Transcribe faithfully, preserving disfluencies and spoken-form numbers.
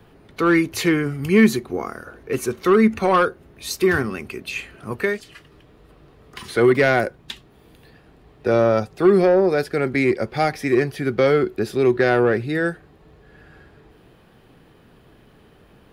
three two music wire. It's a three-part steering linkage, okay? So we got the through hole that's going to be epoxied into the boat, this little guy right here.